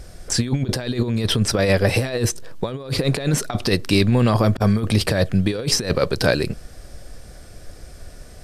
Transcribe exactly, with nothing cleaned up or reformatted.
Zur Jugendbeteiligung jetzt schon zwei Jahre her ist, wollen wir euch ein kleines Update geben und auch ein paar Möglichkeiten, wie ihr euch selber beteiligen.